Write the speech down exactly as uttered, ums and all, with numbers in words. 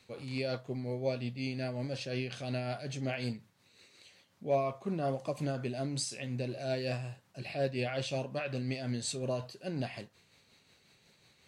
وإياكم ووالدينا ومشايخنا أجمعين. وكنا وقفنا بالأمس عند الآية الحادية عشر بعد المئة من سورة النحل.